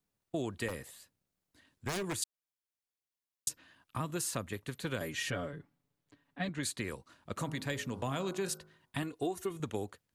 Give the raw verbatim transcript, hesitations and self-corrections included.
or death. Their responses are the subject of today's show. Andrew Steele, a computational biologist and author of the book